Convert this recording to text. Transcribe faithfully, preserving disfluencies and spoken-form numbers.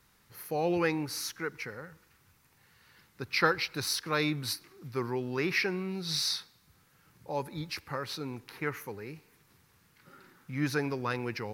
Following Scripture, the church describes the relations of each person carefully, using the language of